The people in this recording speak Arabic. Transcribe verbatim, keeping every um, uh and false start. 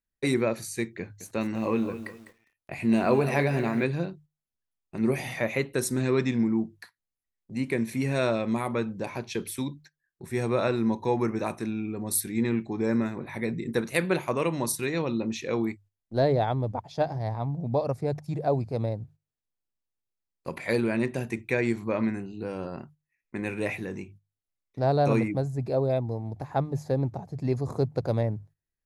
ايه بقى في السكة، استنى هقول لك. احنا اول حاجة هنعملها، هنروح حتة اسمها وادي الملوك. دي كان فيها معبد حتشبسوت، وفيها بقى المقابر بتاعت المصريين القدامى والحاجات دي. انت بتحب الحضارة المصرية ولا مش قوي؟ لا يا عم، بعشقها يا عم، وبقرا فيها كتير قوي كمان. طب حلو، يعني انت هتتكيف بقى من ال من الرحلة دي. لا لا، انا طيب. متمزج قوي يعني، متحمس، فاهم؟ انت حاطط لي إيه في الخطه كمان؟